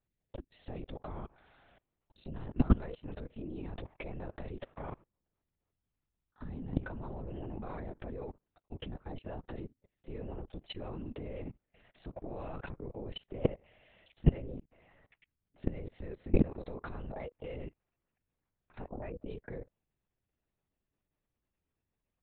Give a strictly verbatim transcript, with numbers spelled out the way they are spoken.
立ちたりとかしない、万が一の時に特権だったりとか、はい、何か守るものがやっぱり大きな会社だったりっていうものと違うので、そこは覚悟をして常に常に次のことを考えて働いていく